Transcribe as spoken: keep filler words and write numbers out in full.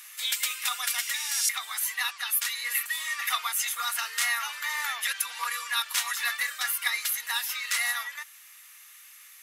Ini kawan tadi, kawan sinata stil, kawan si joie à l'air. Je tout mori una conge, la terre parce qu'il s'y nage.